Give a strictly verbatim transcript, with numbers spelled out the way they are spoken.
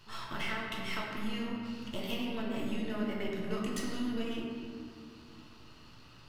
on how it can help you and anyone that you know that may be looking to lose weight.